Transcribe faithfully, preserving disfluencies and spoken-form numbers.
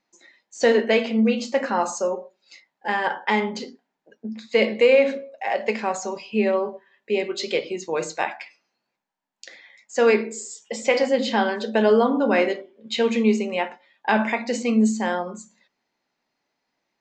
so that they can reach the castle, uh, and th there at the castle he'll be able to get his voice back. So it's set as a challenge, but along the way the children using the app are practicing the sounds